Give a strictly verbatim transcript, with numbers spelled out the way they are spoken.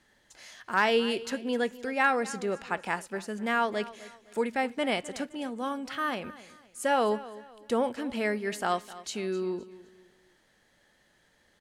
I took me like three hours to do a podcast versus now like forty-five minutes. It took me a long time. So don't compare yourself to